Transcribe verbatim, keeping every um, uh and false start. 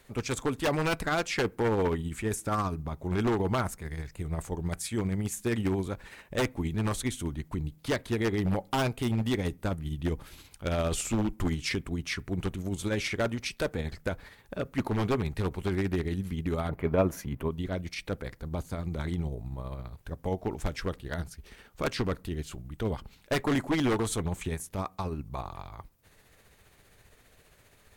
Ci ascoltiamo una traccia e poi Fiesta Alba con le loro maschere, perché è una formazione misteriosa, è qui nei nostri studi, quindi chiacchiereremo anche in diretta video uh, su Twitch, twitch.tv slash Radio Città Aperta. Uh, più comodamente lo potete vedere il video anche dal sito di Radio Città Aperta, basta andare in home, uh, tra poco lo faccio partire, anzi faccio partire subito, va. Eccoli qui, loro sono Fiesta Alba.